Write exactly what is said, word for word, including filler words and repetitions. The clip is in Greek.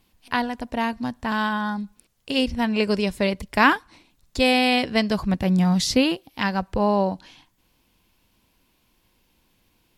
αλλά τα πράγματα ήρθαν λίγο διαφορετικά και δεν το έχω μετανιώσει. Αγαπώ